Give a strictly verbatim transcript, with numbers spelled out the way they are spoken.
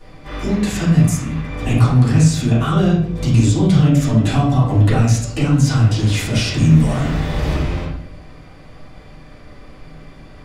Und vernetzen. Ein Kongress für alle, die Gesundheit von Körper und Geist ganzheitlich verstehen wollen.